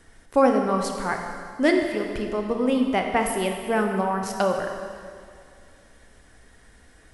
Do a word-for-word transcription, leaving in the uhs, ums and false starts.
For the most part, Linfield people believed that Bessie had thrown Lawrence over.